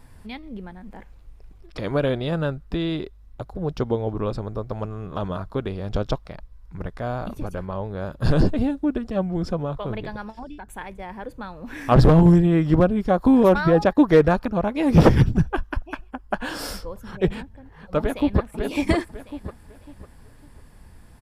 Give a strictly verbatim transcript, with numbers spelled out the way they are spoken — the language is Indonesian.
Reunian gimana ntar? Kayaknya reunian nanti aku mau coba ngobrol sama teman-teman lama aku deh yang cocok ya. Mereka Ijah, pada mau nggak? Ya aku udah nyambung sama aku. Kalau mereka nggak gitu. Mau dipaksa aja, harus mau. Harus mau ini gimana nih aku harus diajak aku gak enakan orangnya gitu. eh, eh, tapi aku, tapi aku, tapi aku